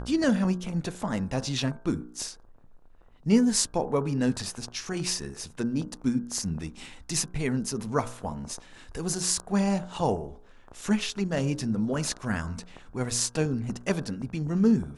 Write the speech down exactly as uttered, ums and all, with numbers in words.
Do you know how he came to find Daddy Jacques' boots? Near the spot where we noticed the traces of the neat boots and the disappearance of the rough ones, there was a square hole, freshly made in the moist ground, where a stone had evidently been removed.